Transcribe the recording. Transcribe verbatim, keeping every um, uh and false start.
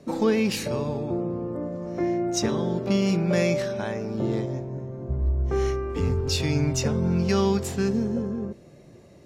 回首，脚比梅寒烟，边郡将游子